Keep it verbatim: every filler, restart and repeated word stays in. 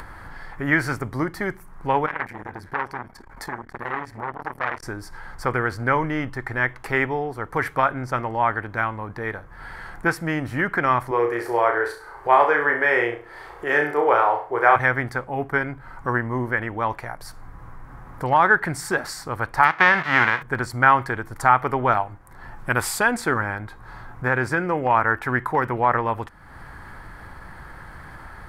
It uses the Bluetooth Low Energy that is built into today's mobile devices, so there is no need to connect cables or push buttons on the logger to download data. This means you can offload these loggers while they remain in the well without having to open or remove any well caps. The logger consists of a top-end unit that is mounted at the top of the well and a sensor end that is in the water to record the water level.